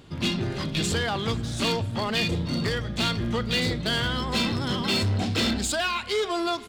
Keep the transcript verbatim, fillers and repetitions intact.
You say I look so funny every time you put me down. You say I even look